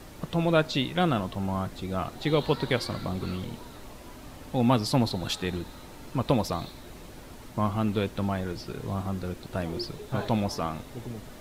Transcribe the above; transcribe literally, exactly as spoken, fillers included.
友達、ランナーの友達が違うポッドキャストの番組をまずそもそもしている、まあ、トモさん、ひゃくマイルズ、ひゃくタイムズのトモさん